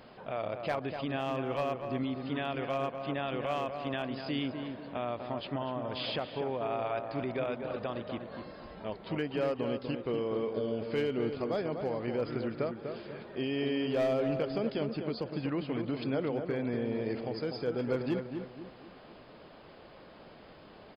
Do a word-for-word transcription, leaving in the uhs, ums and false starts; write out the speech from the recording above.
Euh, quart de finale Europe, demi-finale Europe, finale Europe, finale ici. Euh, franchement, chapeau à tous les gars dans l'équipe. Alors tous les gars dans l'équipe euh, ont fait le travail hein, pour arriver à ce résultat. Et il y a une personne qui est un petit peu sortie du lot sur les deux finales, européennes et, et françaises, c'est Adel Bavdil.